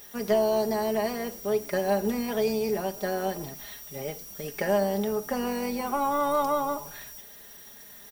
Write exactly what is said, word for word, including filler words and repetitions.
Donne l'esprit que mûrit l'automne, l'esprit que nous cueillerons.